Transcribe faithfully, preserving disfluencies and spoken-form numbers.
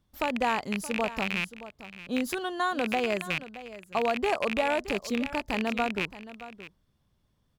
fada nsubɔtɔ ho. Nsu no na no bɛyɛ dzen. Ɔwɔ dɛ obiara tɔkyim kata ne ba do.